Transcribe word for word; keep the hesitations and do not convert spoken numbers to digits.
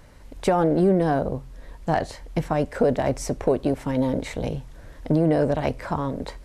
John, you know that if I could, I'd support you financially, and you know that I can't.